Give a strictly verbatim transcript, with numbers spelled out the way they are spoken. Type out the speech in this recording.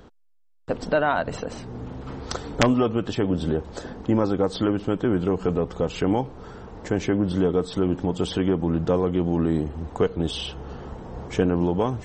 და რა არის ეს? ნამდვილად მეტი შეგვიძლია. იმაზე გაცილებით მეტი, ვიდრე ვხედავთ გარშემო. ჩვენ შეგვიძლია გაცილებით მოწესრიგებული, დალაგებული ქვეყნის მშენებლობა.